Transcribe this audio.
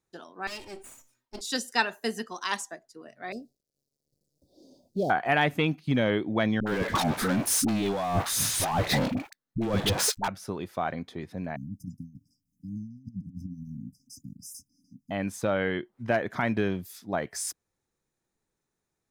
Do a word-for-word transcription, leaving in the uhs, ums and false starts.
digital, right? It's it's just got a physical aspect to it, right? Yeah, and I think, you know, when you're at a conference, you are fighting. You are just absolutely fighting tooth and nail. And so that kind of like